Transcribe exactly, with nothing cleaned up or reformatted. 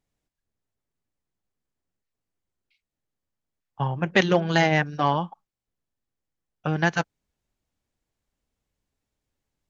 อ๋อมันเป็นโรงแรมเนาะเออน่าจะ